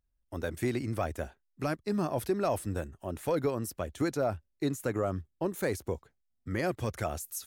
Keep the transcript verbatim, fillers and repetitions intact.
Und empfehle ihn weiter. Bleib immer auf dem Laufenden und folge uns bei Twitter, Instagram und Facebook. Mehr Podcasts